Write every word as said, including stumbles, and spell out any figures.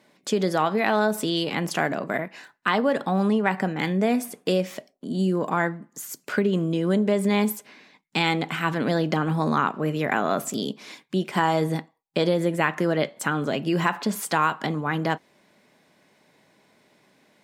to dissolve your L L C and start over. I would only recommend this if you are pretty new in business and haven't really done a whole lot with your L L C, because it is exactly what it sounds like. You have to stop and wind up